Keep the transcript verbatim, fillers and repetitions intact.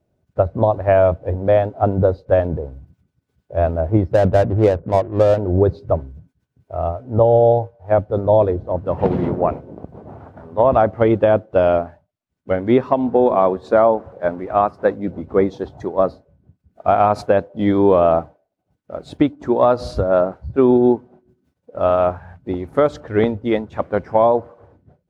does not have a man understanding. And uh, he said that he has not learned wisdom, uh, nor have the knowledge of the Holy One. Lord, I pray that uh, when we humble ourselves and we ask that you be gracious to us, I ask that you uh, uh, speak to us uh, through uh, the First Corinthians chapter twelve,